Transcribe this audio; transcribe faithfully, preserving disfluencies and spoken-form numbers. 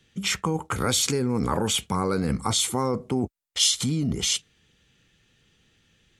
Всичко краслено на розпаленем асфалту стінеш.